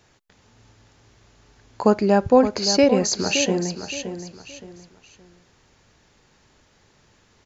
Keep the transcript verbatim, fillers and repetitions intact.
кот леопольд серия с машиной